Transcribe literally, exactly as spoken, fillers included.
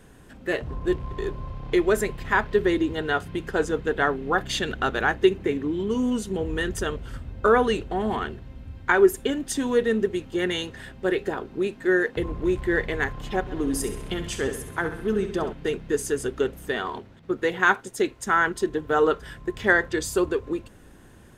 that the, it, it wasn't captivating enough because of the direction of it. I think they lose momentum early on. I was into it in the beginning, but it got weaker and weaker, and I kept losing interest. I really don't think this is a good film, but they have to take time to develop the characters so that we